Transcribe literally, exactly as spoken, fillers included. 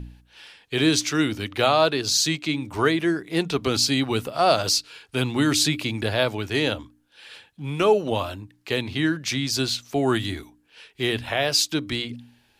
It is true that God is seeking greater intimacy with us than we're seeking to have with Him. No one can hear Jesus for you. It has to be